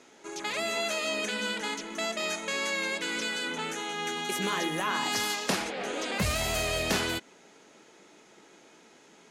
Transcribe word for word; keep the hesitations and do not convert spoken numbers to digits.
It's my life.